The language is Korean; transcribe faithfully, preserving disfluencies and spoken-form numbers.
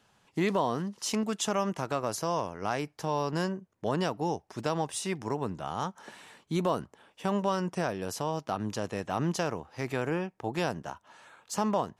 일 번 친구처럼 다가가서 라이터는 뭐냐고 부담 없이 물어본다. 이 번 형부한테 알려서 남자 대 남자로 해결을 보게 한다. 삼 번